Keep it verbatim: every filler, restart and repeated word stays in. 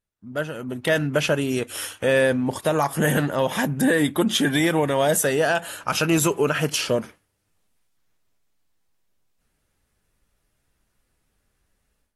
بش... كان بشري آه، مختل عقليا او حد يكون شرير ونوايا سيئة عشان يزقه ناحية الشر.